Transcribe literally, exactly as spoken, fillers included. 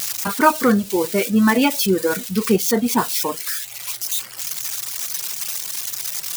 pronipote di Maria Tudor, duchessa di Suffolk.